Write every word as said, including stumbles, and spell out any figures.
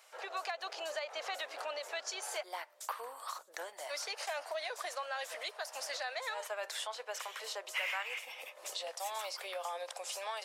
Le plus beau cadeau qui nous a été fait depuis qu'on est petit, c'est la cour d'honneur. J'ai aussi écrit un courrier au président de la République parce qu'on sait jamais. Hein. Ça va tout changer parce qu'en plus j'habite à Paris. J'attends, est-ce qu'il y aura un autre confinement?